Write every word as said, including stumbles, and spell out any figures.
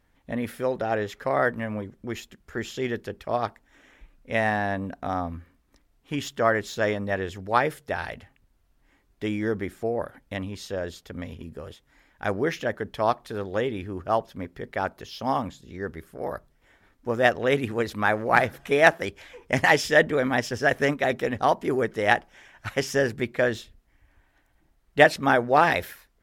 And he filled out his card, and then we, we proceeded to talk. And um, he started saying that his wife died the year before. And he says to me, he goes, I wished I could talk to the lady who helped me pick out the songs the year before. Well, that lady was my wife, Kathy. And I said to him, I says, I think I can help you with that. I says, because that's my wife.